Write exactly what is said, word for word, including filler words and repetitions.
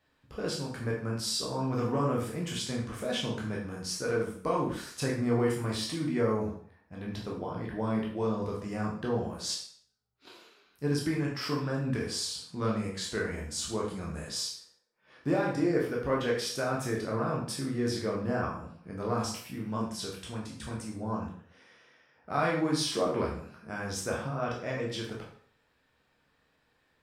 Personal commitments, along with a run of interesting professional commitments that have both taken me away from my studio and into the wide, wide world of the outdoors. It has been a tremendous learning experience working on this. The idea for the project started around two years ago now, in the last few months of twenty twenty-one. I was struggling as the hard edge of the